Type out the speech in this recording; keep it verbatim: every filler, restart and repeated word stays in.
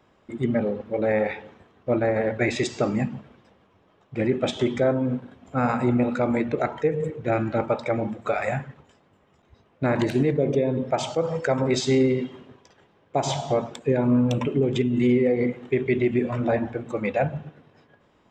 email oleh oleh by system ya. Jadi pastikan uh, email kamu itu aktif dan dapat kamu buka ya. Nah, di sini bagian password kamu isi password yang untuk login di P P D B Online Pemko Medan.